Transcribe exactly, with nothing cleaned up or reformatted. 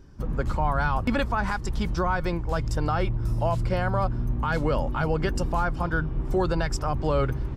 the car out. Even if I have to keep driving like tonight off camera, I will. I will get to five hundred for the next upload.